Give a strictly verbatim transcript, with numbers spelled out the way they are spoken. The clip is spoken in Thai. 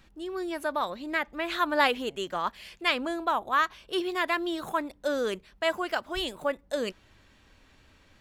นี่มึงยังจะบอกว่าพี่นัทไม่ทำอะไรผิดอีกเหรอไหนมึงบอกว่าอีพี่นัทมีคนอื่นไปคุยกับผู้หญิงคนอื่น